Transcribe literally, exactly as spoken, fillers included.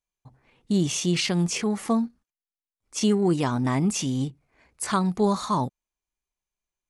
一夕生秋风。积物咬南极，沧波浩。